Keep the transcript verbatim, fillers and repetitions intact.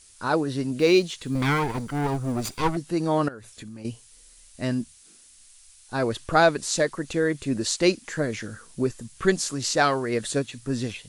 I was engaged to marry a girl who was everything on earth to me, and I was private secretary to the state treasurer with the princely salary of such a position.